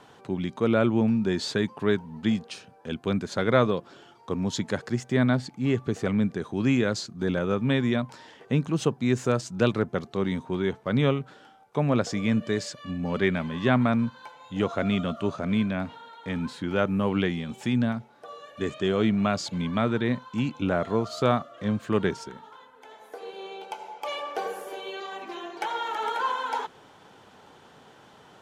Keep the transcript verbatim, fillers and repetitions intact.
publicó el álbum The Sacred Bridge, El Puente Sagrado, con músicas cristianas y especialmente judías de la Edad Media e incluso piezas del repertorio en judío español, como las siguientes: Morena me llaman, Yo Janino, tú Janina, En Ciudad Noble y Encina, Desde hoy más mi madre y La rosa enflorece.